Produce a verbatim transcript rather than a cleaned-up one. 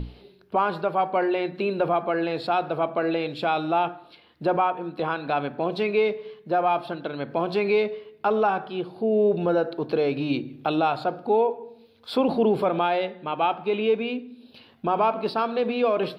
पाँच दफ़ा पढ़ लें, तीन दफ़ा पढ़ लें, सात दफ़ा पढ़ लें। इंशाअल्लाह जब आप इम्तिहान गाह में पहुँचेंगे, जब आप सेंटर में पहुँचेंगे, अल्लाह की खूब मदद उतरेगी। अल्लाह सबको सुरखुरू फरमाए, माँ बाप के लिए भी, माँ बाप के सामने भी और